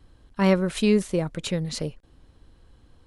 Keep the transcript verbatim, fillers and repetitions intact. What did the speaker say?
I have refused the opportunity.